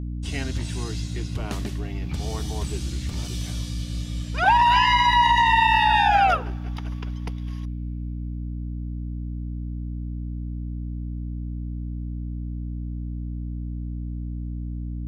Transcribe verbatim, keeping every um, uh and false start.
Canopy Tours is bound to bring in more and more visitors from out of town.